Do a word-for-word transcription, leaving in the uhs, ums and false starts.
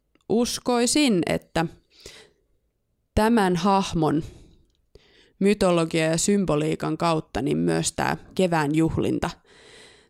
uskoisin, että tämän hahmon mytologia ja symboliikan kautta niin myös tämä kevään juhlinta